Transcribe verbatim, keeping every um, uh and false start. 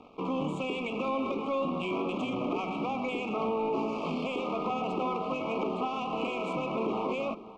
Cool singing, don't be cruel, you the jukebox rock and roll. Everybody started flipping, sliding and slipping.